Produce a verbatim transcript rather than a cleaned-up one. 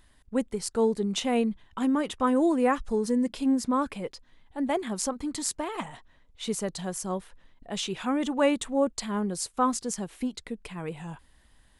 With this golden chain, I might buy all the apples in the king's market, and then have something to spare, she said to herself, as she hurried away toward town as fast as her feet could carry her.